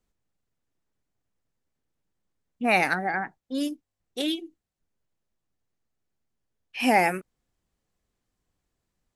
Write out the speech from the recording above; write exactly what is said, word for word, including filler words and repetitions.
হ্যাঁ আর আর এই এই হ্যাঁ